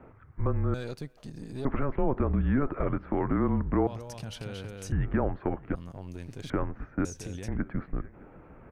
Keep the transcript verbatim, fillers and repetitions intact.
Men jag tycker jag får känslan av att du ändå ger ett ärligt svar. Det är väl bra att kanske tiga om saken. Om det inte känns tillgängligt just nu.